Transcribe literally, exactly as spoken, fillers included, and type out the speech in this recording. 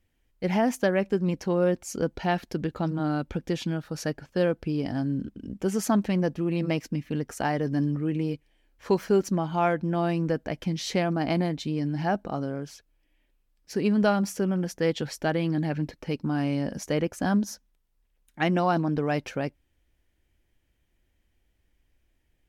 It has directed me towards a path to become a practitioner for psychotherapy, and this is something that really makes me feel excited and really fulfills my heart, knowing that I can share my energy and help others. So even though I'm still in the stage of studying and having to take my uh, state exams, I know I'm on the right track.